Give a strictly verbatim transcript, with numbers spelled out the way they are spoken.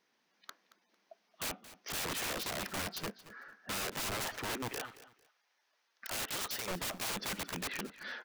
franchise like that, uh, they're left with, uh, it doesn't seem that bad in terms of condition,